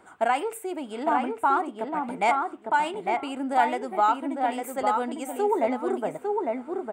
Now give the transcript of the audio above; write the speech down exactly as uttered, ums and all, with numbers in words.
ரயில் சேவை இல்லாமல் பாதிக்கப்பட்டனர். பயணிகள் பேருந்து அல்லது வாகனங்களில் செல்ல வேண்டிய சூழல் உருவானது.